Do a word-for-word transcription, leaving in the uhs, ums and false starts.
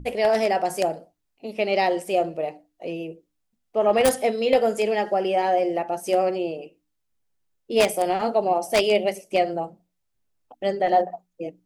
se creó desde la pasión, en general, siempre. Y por lo menos en mí lo considero una cualidad de la pasión y, y eso, ¿no? Como seguir resistiendo frente a la adversidad.